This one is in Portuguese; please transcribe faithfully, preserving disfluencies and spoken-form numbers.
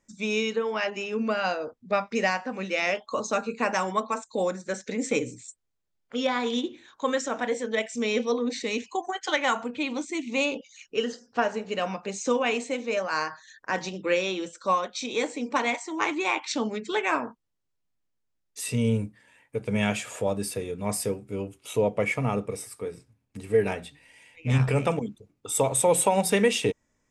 viram ali uma, uma pirata mulher, co- só que cada uma com as cores das princesas. E aí começou a aparecer do X-Men Evolution e ficou muito legal, porque aí você vê, eles fazem virar uma pessoa, aí você vê lá a Jean Grey, o Scott, e assim, parece um live action, muito legal. Sim, eu também acho foda isso aí. Nossa, eu, eu sou apaixonado por essas coisas. De verdade. Me Legal, encanta né? muito. Eu só, só, só não sei mexer.